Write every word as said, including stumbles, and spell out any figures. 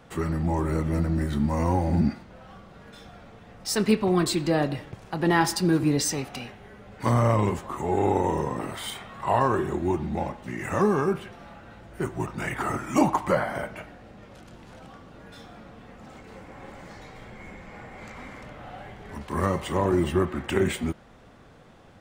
Plenty more to have enemies of my own. Some people want you dead. I've been asked to move you to safety. Well, of course. Arya wouldn't want me hurt. It would make her look bad. But perhaps Arya's reputation is